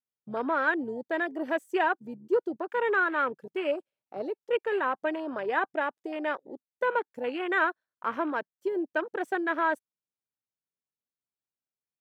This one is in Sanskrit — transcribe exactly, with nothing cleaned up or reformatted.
मम नूतनगृहस्य विद्युदुपकरणानां कृते एलेक्ट्रिकल् आपणे मया प्राप्तेन उत्तमक्रयेण अहम् अत्यन्तं प्रसन्नः अस्मि।